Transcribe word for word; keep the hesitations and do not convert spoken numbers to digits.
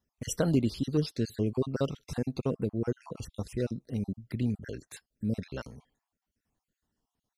Están dirigidos desde el Goddard Centro de Vuelo Espacial en Greenbelt, Maryland.